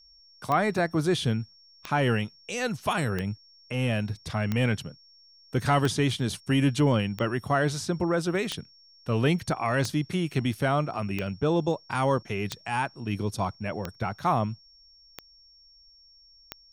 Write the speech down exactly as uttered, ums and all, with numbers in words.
client acquisition, hiring and firing, and time management. The conversation is free to join, but requires a simple reservation. The link to R S V P can be found on the Unbillable Hour page at legal talk network dot com